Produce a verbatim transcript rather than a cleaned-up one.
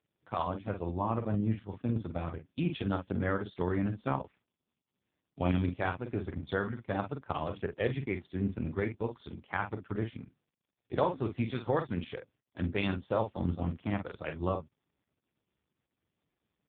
College has a lot of unusual things about it, each enough to merit a story in itself. Wyoming Catholic is a conservative Catholic college that educates students in the great books and Catholic tradition. It also teaches horsemanship and bans cell phones on campus. I love